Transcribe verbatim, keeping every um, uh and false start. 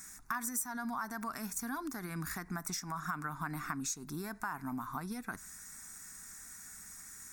عرض سلام و ادب و احترام داریم خدمت شما همراهان همیشگی برنامه‌های رادیو.